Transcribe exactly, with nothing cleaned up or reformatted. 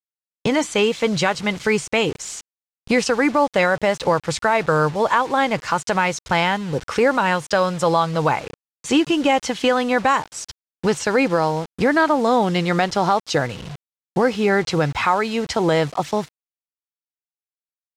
in a safe and judgment-free space. Your Cerebral therapist or prescriber will outline a customized plan with clear milestones along the way, so you can get to feeling your best. With Cerebral, you're not alone in your mental health journey. We're here to empower you to live a fulfilling